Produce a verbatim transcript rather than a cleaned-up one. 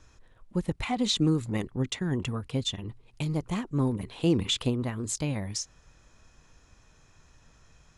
With a pettish movement, returned to her kitchen, and at that moment Hamish came downstairs.